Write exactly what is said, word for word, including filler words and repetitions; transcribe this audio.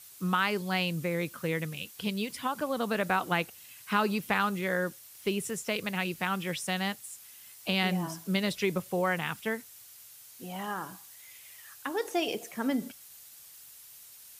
my lane very clear to me. Can you talk a little bit about like how you found your thesis statement, how you found your sentence and yeah. ministry before and after? Yeah. I would say it's come in